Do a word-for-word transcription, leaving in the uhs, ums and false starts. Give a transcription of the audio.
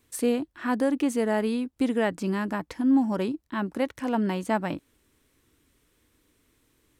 से हादोर गेजेरारि बिरग्रा दिङा गाथोन महरै आपग्रेद खालामनाय जाबाय।